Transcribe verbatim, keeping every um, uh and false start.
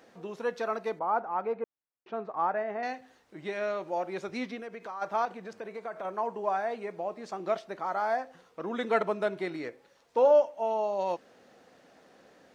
दूसरे चरण के बाद आगे के आ रहे हैं ये, और ये सतीश जी ने भी कहा था कि जिस तरीके का टर्नआउट हुआ है ये बहुत ही संघर्ष दिखा रहा है रूलिंग गठबंधन के लिए। तो